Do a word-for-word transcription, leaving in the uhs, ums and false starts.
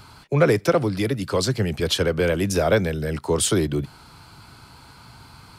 Una lettera vuol dire di cose che mi piacerebbe realizzare nel, nel corso dei dodici